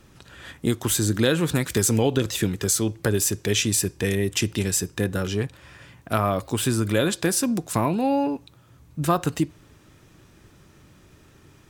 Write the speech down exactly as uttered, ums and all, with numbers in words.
И ако се загледаш в някакви, те са много дърти филми, те са от петдесетте, шейсетте, четиридесетте даже. А, ако се загледаш, те са буквално двата типа.